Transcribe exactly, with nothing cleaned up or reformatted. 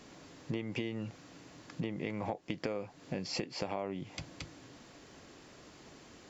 Lim Pin, Lim Eng Hock Peter, and Said Zahari.